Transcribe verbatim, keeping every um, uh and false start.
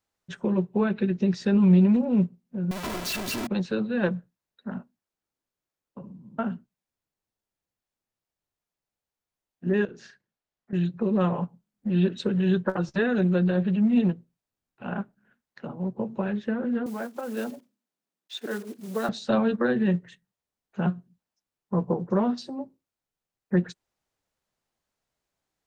A gente colocou é que ele tem que ser no mínimo um. Sequência zero. Tá. Ah. Beleza? Digitou lá, ó. Se eu digitar zero, ele vai dar F de mínimo. Tá? Então, o Copilot já, já vai fazendo bração aí pra gente. Tá? Qual é o próximo?